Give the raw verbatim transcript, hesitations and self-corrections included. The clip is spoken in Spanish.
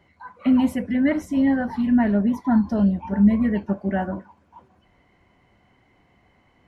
En ese primer sínodo firma el obispo Antonio por medio del procurador.